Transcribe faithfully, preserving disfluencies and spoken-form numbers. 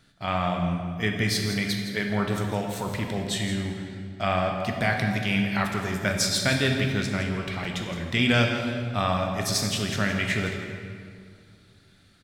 Um, it basically makes it more difficult for people to uh, get back into the game after they've been suspended because now you are tied to other data. Uh, it's essentially trying to make sure that